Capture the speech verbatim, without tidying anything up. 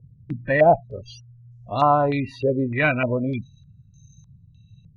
y pedazos. ¡Ay, sevillana bonita!